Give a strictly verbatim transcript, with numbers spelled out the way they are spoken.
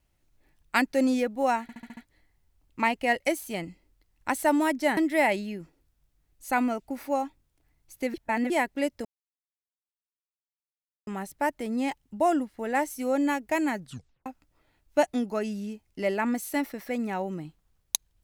Anthony Yeboah, Michael Essien, Asamoah Gyan, Andre Ayew, Samuel Kufuor, Stephen Banebia kple Thomas Partey nye bɔluƒola siwo na Ghana du ƒe ŋgɔyiyi le lãmesẽ fefenyawo me.